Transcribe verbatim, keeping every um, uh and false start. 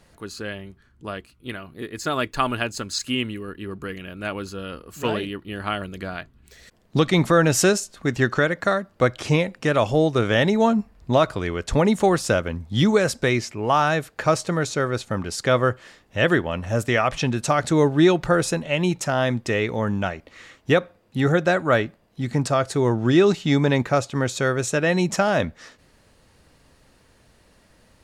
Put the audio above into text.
was saying, like, you know, it, it's not like Tomlin had some scheme you were you were bringing in. That was uh, fully right. you're, you're hiring the guy. Looking for an assist with your credit card, but can't get a hold of anyone? Luckily, with twenty-four seven U S-based live customer service from Discover, everyone has the option to talk to a real person anytime, day or night. Yep, you heard that right. You can talk to a real human in customer service at any time.